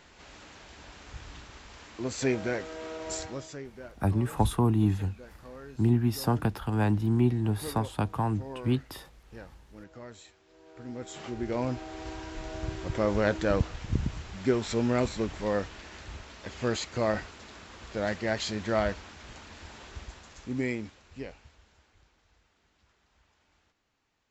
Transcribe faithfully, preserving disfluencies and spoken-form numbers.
Avenue François Olive, mille huit cent quatre-vingt-dix mille neuf cent cinquante-huit. Pretty much we'll be going. I'll probably have to go somewhere else, look for a first car that I can actually drive. You mean, yeah.